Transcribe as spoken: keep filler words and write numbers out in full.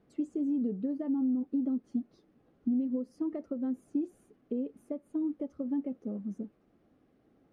Je suis saisie de deux amendements identiques, numéros cent quatre-vingt-six et sept cent quatre-vingt-quatorze.